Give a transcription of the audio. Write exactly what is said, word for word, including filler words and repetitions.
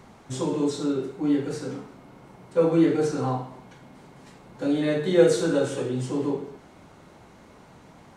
速度是 v_x 嘛，这 v_x 哈等于呢第二次的水平速度。